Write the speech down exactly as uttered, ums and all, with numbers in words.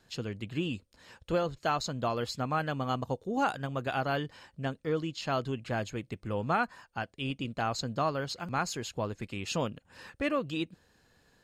bachelor degree. twelve thousand dollars naman ang mga makukuha ng mag-aaral ng Early Childhood Graduate Diploma at eighteen thousand dollars ang master's qualification. Pero giit